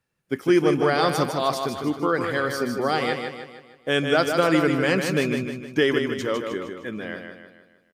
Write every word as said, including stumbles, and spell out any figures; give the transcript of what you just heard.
The Cleveland Browns have Austin Hooper and Harrison Bryant, and that's not even mentioning David Njoku in there.